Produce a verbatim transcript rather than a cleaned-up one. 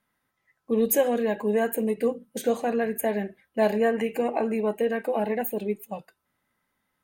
Gurutze Gorriak kudeatzen ditu Eusko Jaurlaritzaren larrialdiko aldi baterako harrera zerbitzuak.